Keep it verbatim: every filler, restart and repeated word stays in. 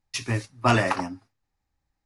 Valerian.